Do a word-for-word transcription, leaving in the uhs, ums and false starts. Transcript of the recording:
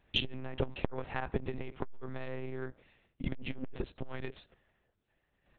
And I don't care what happened in April or May or even June at this point. It's